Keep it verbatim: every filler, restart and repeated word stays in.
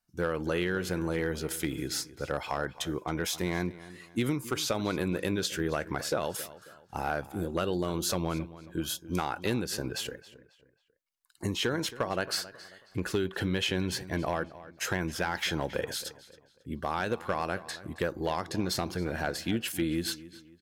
There are layers and layers of fees that are hard to understand, even for someone in the industry like myself, uh, you know, let alone someone who's not in this industry. Insurance products include commissions and are transactional based. You buy the product, you get locked into something that has huge fees,